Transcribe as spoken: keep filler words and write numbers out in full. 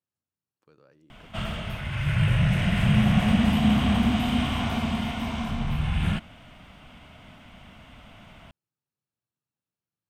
puedo ahí...